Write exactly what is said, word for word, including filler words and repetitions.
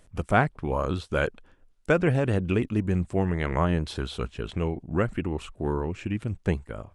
The fact was that Featherhead had lately been forming alliances such as no reputable squirrel should even think of.